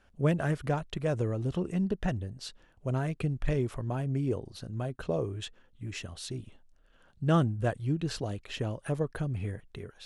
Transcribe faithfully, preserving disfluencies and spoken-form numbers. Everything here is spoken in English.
when I've got together a little independence, when I can pay for my meals and my clothes, you shall see. None that you dislike shall ever come here, dearest.